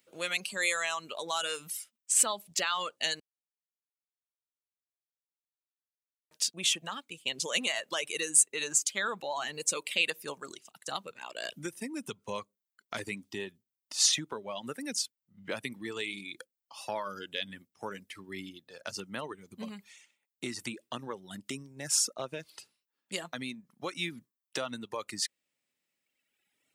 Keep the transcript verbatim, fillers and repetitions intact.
women carry around a lot of self-doubt, and we should not be handling it. Like, it is, it is terrible, and it's okay to feel really fucked up about it. The thing that the book, I think, did super well, and the thing that's, I think, really hard and important to read as a male reader of the book, mm-hmm. is the unrelentingness of it. Yeah. I mean, what you've done in the book is